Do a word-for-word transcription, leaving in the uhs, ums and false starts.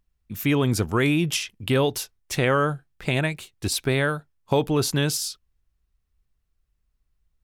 feelings of rage, guilt, terror, panic, despair, hopelessness.